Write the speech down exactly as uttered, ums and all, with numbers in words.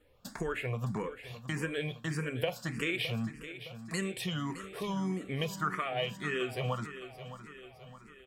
portion of the book is an is an investigation into who Mister Hyde is and what is